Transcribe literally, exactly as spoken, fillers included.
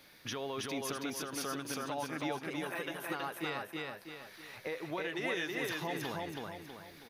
Joel Osteen sermons, sermons, sermons, and it's all going to be okay. That's not it. What it is is humbling.